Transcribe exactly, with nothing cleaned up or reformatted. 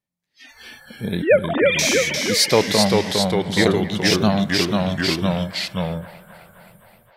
istotą, istotą biologiczną, biologiczną, biologiczną.